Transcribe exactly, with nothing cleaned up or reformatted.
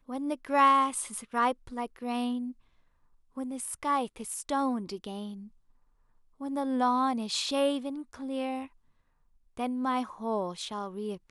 When the grass is ripe like grain, when the scythe is stoned again, when the lawn is shaven clear, then my whole shall reappear.